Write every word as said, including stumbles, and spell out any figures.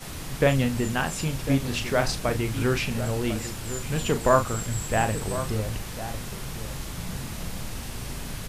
Benyon did not seem to be distressed by the exertion in the least. Mister Barker emphatically did.